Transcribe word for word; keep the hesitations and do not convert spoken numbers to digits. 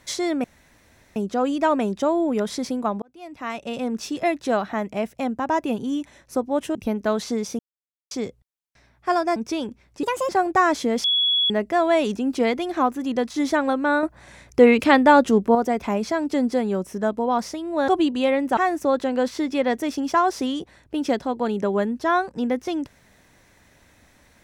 是每每周一到每周五由世新广播电台 A M 七二九 和 F M 八八点一 所播出，天都是新事。Hello， 大家静，即将上大学的各位已经决定好自己的志向了吗？对于看到主播在台上振振有词的播报新闻，都比别人早探索整个世界的最新消息，并且透过你的文章、你的镜头